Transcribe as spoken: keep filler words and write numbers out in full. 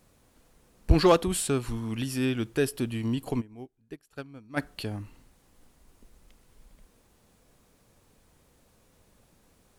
Bonjour à tous, vous lisez le test du micro-mémo d'Extreme Mac.